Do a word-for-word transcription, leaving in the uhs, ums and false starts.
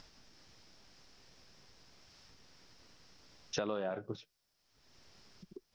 चलो यार कुछ